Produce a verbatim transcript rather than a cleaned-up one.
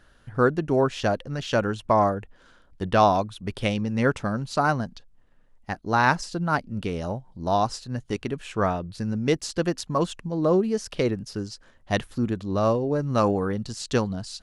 heard the door shut and the shutters barred. The dogs became in their turn silent. At last a nightingale, lost in a thicket of shrubs, in the midst of its most melodious cadences, had fluted low and lower into stillness.